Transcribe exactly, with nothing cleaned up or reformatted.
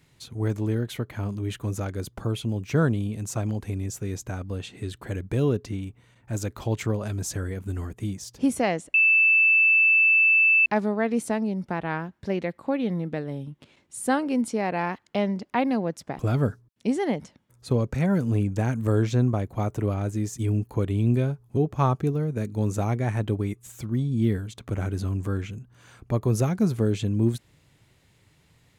where the lyrics recount Luis Gonzaga's personal journey and simultaneously establish his credibility as a cultural emissary of the Northeast. He says, I've already sung in Pará, played accordion in Belém, sung in Ceará, and I know what's best. Clever. Isn't it? So apparently that version by Quatro Ases y un Coringa was so popular that Gonzaga had to wait three years to put out his own version. But Gonzaga's version moves